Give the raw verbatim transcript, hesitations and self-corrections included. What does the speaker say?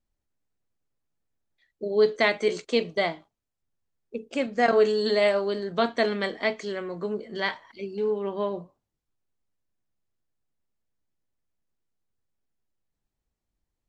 وبتاعت الكبدة. الكبدة وال... والبطة لما الأكل لما جم، لا أيوه هو.